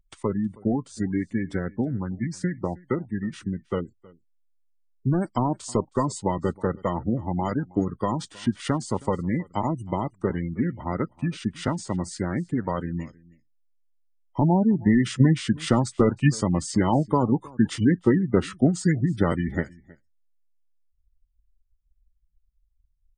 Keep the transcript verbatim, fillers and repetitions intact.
फरीदकोट जिले के जैतो मंडी से डॉक्टर गिरीश मित्तल। मैं आप सबका स्वागत करता हूं हमारे पॉडकास्ट शिक्षा सफर में। आज बात करेंगे भारत की शिक्षा समस्याएं के बारे में। हमारे देश में शिक्षा स्तर की समस्याओं का रुख पिछले कई दशकों से ही जारी है।